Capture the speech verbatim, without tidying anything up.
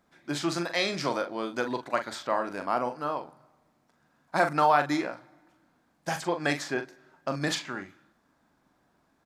This was an angel that, was, that looked like a star to them. I don't know. I have no idea. That's what makes it a mystery.